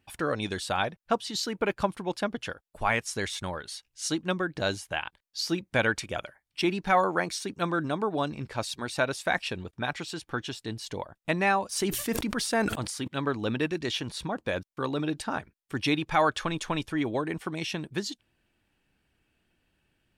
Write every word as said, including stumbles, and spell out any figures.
softer on either side, helps you sleep at a comfortable temperature, quiets their snores. Sleep Number does that. Sleep better together. J D Power ranks Sleep Number number one in customer satisfaction with mattresses purchased in-store. And now, save fifty percent on Sleep Number limited edition smart beds for a limited time. For J D Power twenty twenty-three award information, visit